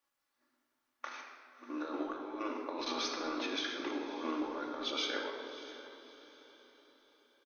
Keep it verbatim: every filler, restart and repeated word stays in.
Ne moraven els estrangers que trobaven vora casa seva.